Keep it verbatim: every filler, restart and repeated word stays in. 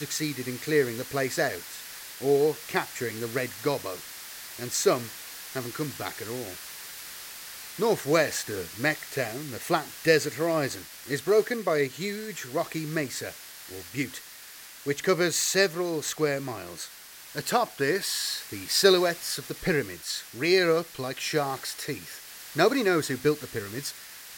succeeded in clearing the place out or capturing the Red Gobbo, and some haven't come back at all. Northwest of Mechtown, the flat desert horizon is broken by a huge rocky mesa, or butte, which covers several square miles. Atop this, the silhouettes of the pyramids rear up like sharks' teeth. Nobody knows who built the pyramids,